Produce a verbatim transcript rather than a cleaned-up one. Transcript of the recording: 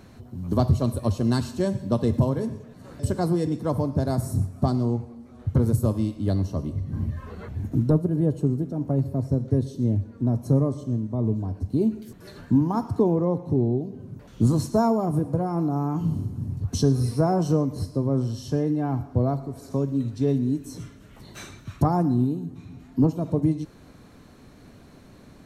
dwa tysiące osiemnaście do tej pory. Przekazuję mikrofon teraz panu prezesowi Januszowi. Dobry wieczór, witam Państwa serdecznie na corocznym Balu Matki. Matką roku została wybrana przez zarząd Stowarzyszenia Polaków Wschodnich Dzielnic pani, można powiedzieć,